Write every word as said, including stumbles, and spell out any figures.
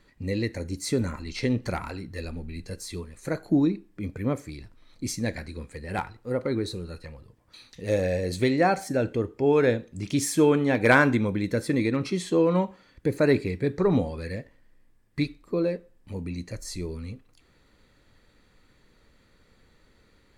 nelle tradizionali centrali della mobilitazione, fra cui in prima fila i sindacati confederali. Ora poi questo lo trattiamo dopo. Eh, svegliarsi dal torpore di chi sogna grandi mobilitazioni che non ci sono, per fare che? Per promuovere piccole mobilitazioni